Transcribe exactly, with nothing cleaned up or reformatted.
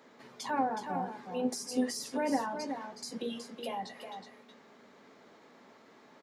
Tara means to spread out, to be gathered.